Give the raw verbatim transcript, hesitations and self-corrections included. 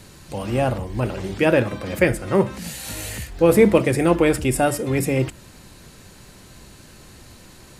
podía, bueno, limpiar el orbe de defensa, ¿no? Pues sí, porque si no, pues quizás hubiese hecho